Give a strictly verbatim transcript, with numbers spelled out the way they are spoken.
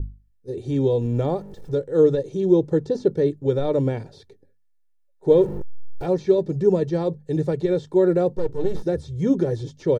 that he will not, or that he will participate without a mask. Quote, I'll show up and do my job, and if I get escorted out by police, that's you guys' choice.